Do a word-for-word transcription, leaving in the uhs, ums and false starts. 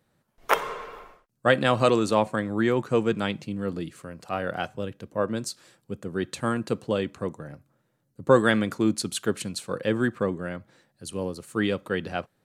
Right now, Hudl is offering real COVID nineteen relief for entire athletic departments with the Return to Play program. The program includes subscriptions for every program, as well as a free upgrade to have